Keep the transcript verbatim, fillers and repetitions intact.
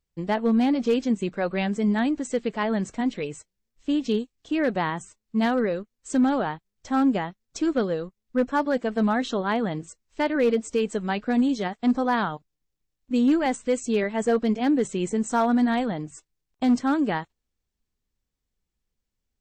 that will manage agency programs in nine Pacific Islands countries: Fiji, Kiribati, Nauru, Samoa, Tonga, Tuvalu, Republic of the Marshall Islands, Federated States of Micronesia, and Palau. The U S this year has opened embassies in Solomon Islands and Tonga.